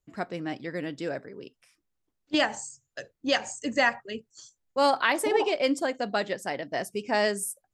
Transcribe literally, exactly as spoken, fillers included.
prepping that you're going to do every week. Yes. Yes, exactly. Well, I say cool. we get into like the budget side of this, because